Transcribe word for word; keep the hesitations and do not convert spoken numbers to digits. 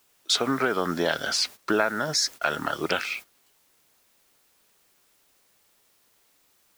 Son redondeadas, planas al madurar.